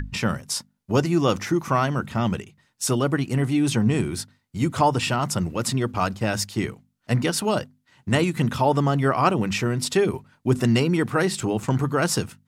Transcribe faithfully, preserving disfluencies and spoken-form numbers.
Insurance. Whether you love true crime or comedy, celebrity interviews or news, you call the shots on what's in your podcast queue. And guess what? Now you can call them on your auto insurance too with the Name Your Price tool from Progressive.